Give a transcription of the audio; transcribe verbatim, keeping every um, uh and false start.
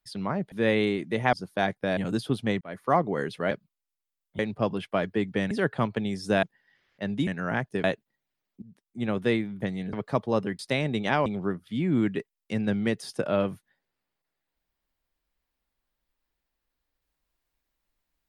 in my opinion, they they have the fact that, you know, this was made by Frogwares, right? And published by Big Ben. These are companies that, and the interactive, that, you know, they and, you know, have a couple other standing out and reviewed in the midst of